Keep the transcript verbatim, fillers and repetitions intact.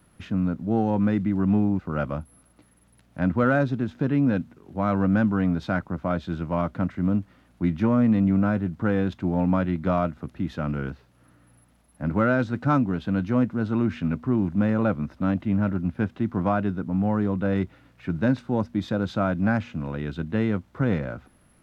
that war may be removed forever. And whereas it is fitting that, while remembering the sacrifices of our countrymen, we join in united prayers to Almighty God for peace on earth. And whereas the Congress, in a joint resolution approved May eleventh, nineteen fifty, provided that Memorial Day should thenceforth be set aside nationally as a day of prayer